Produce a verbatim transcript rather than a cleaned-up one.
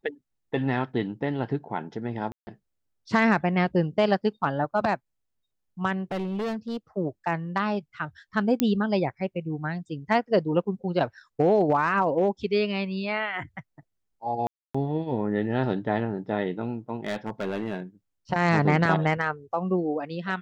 เป็นเป็นแนวตื่นเต้นระทึกขวัญใช่ไหมครับใช่ค่ะเป็นแนวตื่นเต้นระทึกขวัญแล้วก็แบบมันเป็นเรื่องที่ผูกกันได้ทำทำได้ดีมากเลยอยากให้ไปดูมากจริงถ้าเกิดดูแล้วคุณครูจะแบบโอ้ว้าวโอ้คิดได้ยังไงเนี่ยอ๋อโอ้เดี๋ยวนี้น่าสนใจน่าสนใจต้องต้องแอดเข้าไปแล้วเนี่ยใช่ค่ะแนะน่าสนใจนำแนะนำต้องดูอันนี้ห้าม